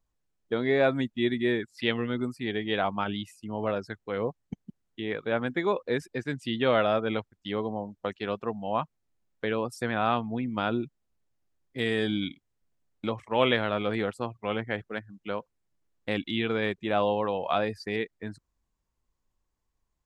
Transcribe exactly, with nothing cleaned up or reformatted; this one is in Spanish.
Tengo que admitir que siempre me consideré que era malísimo para ese juego. Que realmente co- es, es sencillo, ¿verdad? El objetivo como cualquier otro MOBA, pero se me daba muy mal el, los roles, ¿verdad? Los diversos roles que hay, por ejemplo, el ir de tirador o A D C en